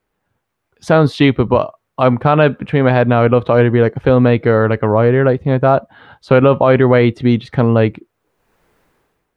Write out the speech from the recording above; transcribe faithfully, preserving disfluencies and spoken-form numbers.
it sounds stupid, but I'm kind of between my head now. I'd love to either be like a filmmaker or like a writer, like thing like that. So I'd love either way to be just kind of like